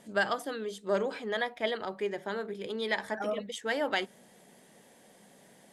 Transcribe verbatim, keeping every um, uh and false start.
بقى اصلا مش بروح ان انا اتكلم او كده، فاهمه؟ بتلاقيني لا خدت اه. جنب شويه وبعد